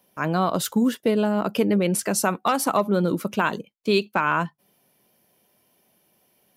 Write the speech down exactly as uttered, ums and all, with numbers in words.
sangere og skuespillere og kendte mennesker, som også har oplevet noget uforklarligt. Det er ikke bare